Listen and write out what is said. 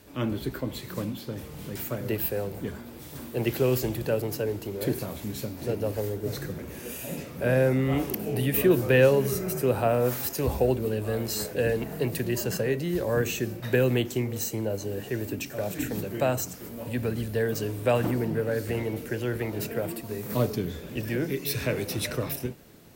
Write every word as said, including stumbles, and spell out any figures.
And as a consequence, they, they failed. They failed. Yeah. And they closed in two thousand seventeen, right? two thousand seventeen. That, that long ago. That's correct. Um, do you feel Bales still have still hold relevance in, in today's society, or should bale making be seen as a heritage craft from the past? Do you believe there is a value in reviving and preserving this craft today? I do. You do? It's a heritage craft that